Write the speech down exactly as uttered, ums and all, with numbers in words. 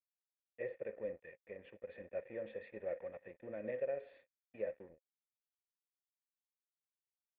Es frecuente que en su presentación se sirva con aceitunas negras y atún.